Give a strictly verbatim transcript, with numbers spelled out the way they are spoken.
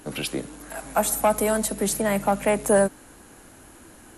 në Prishtinë. Është fati jonë që Prishtina i ka kretë